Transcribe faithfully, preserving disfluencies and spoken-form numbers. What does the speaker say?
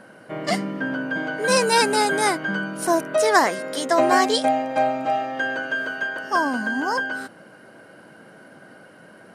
え、ねえねえねえねえ、そっちは行き止まり？はあ。